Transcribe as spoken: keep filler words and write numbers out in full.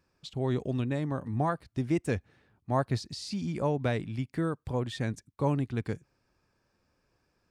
Dat hoor je ondernemer Mark de Witte. Mark is C E O bij liqueurproducent Koninklijke